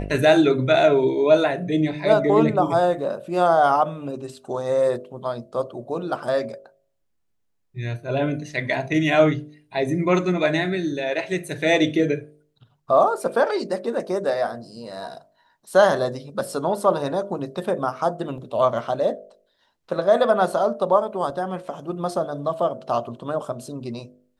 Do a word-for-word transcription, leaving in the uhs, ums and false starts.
تزلج بقى وولع الدنيا وحاجات فيها جميلة كل كده. حاجة، فيها يا عم ديسكوات ونايتات وكل حاجة. يا سلام، انت شجعتني قوي. عايزين برضو نبقى نعمل رحلة سفاري كده. اه سفاري ده كده كده يعني آه، سهلة دي، بس نوصل هناك ونتفق مع حد من بتوع الرحلات. في الغالب انا سألت برضه هتعمل في حدود مثلا النفر بتاع تلتمية وخمسين جنيه.